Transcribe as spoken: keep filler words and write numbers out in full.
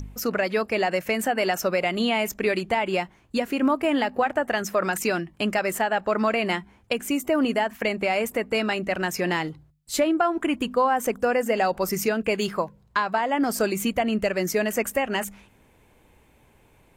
Subrayó que la defensa de la soberanía es prioritaria y afirmó que en la Cuarta Transformación, encabezada por Morena, existe unidad frente a este tema internacional. Sheinbaum criticó a sectores de la oposición que dijo, avalan o solicitan intervenciones externas